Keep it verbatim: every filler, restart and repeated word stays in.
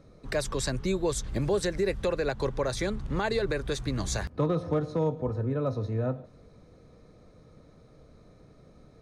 Cascos antiguos, en voz del director de la corporación, Mario Alberto Espinosa. Todo esfuerzo por servir a la sociedad